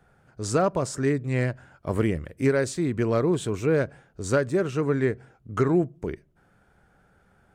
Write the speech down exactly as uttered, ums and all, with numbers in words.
за последнее время. И Россия, и Беларусь уже задерживали группы